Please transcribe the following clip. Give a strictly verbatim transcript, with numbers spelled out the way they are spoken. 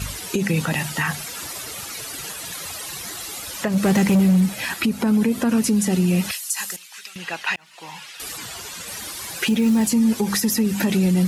이글거렸다. 땅바닥에는 빗방울이 떨어진 자리에 작은 구덩이가 파였고 비를 맞은 옥수수 이파리에는